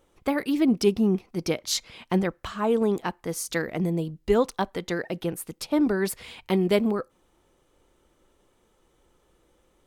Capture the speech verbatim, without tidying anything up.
They're even digging the ditch and they're piling up this dirt, and then they built up the dirt against the timbers, and then we're